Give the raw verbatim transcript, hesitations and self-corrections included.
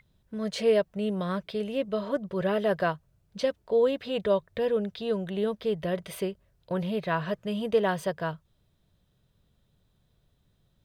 मुझे अपनी माँ के लिए बहुत बुरा लगा जब कोई भी डॉक्टर उनकी उंगलियों के दर्द से उन्हें राहत नहीं दिला सका।